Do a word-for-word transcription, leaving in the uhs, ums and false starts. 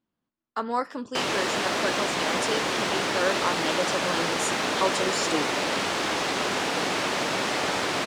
A more complete version of Quickel's narrative can be heard on Negativland's Helter's Story.